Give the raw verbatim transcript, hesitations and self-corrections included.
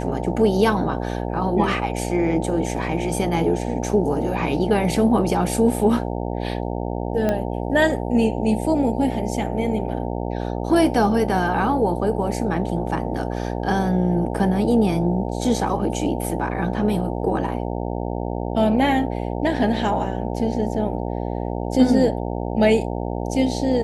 么就不一样嘛。然后我还是就是还是现在就是出国，就是还是一个人生活比较舒服。对，那你你父母会很想念你吗？会的会的，然后我回国是蛮频繁的，嗯，可能一年至少回去一次吧，然后他们也会过来。哦，那那很好啊，就是这种，就是没、嗯、就是